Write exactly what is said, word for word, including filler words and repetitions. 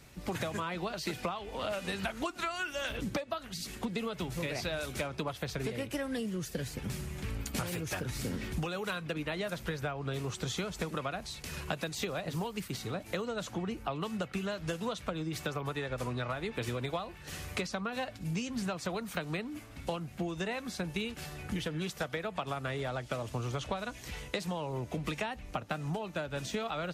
Porteu-me aigua, sisplau. Des de control, Pepa, continua tu, que és el que tu vas fer servir ahir. Jo crec que era una il·lustració. Perfecte. Voleu una endevinalla després d'una il·lustració? Esteu preparats? Atenció, eh? És molt difícil, eh? Heu de descobrir el nom de pila de dues periodistes del Matí de Catalunya Ràdio, que es diuen igual, que s'amaga dins del següent fragment on podrem sentir Josep Lluís Trapero parlant ahir a l'acte dels Mossos d'Esquadra. És molt complicat, per tant, molta atenció. A veure